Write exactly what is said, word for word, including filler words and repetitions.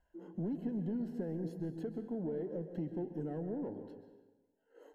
We can do things the typical way of people in our world.